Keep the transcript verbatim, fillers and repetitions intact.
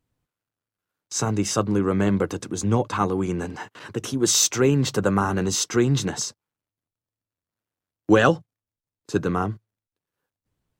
Sandy suddenly remembered that it was not Halloween and that he was strange to the man in his strangeness. "Well," said the man,